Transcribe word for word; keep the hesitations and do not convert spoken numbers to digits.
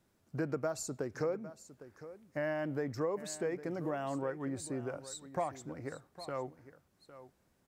did the best that they could, and they drove a stake in the ground right where you see this, approximately here. So